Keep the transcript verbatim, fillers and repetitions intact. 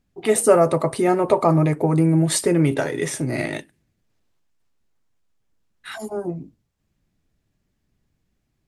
オーケストラとかピアノとかのレコーディングもしてるみたいですね。はい。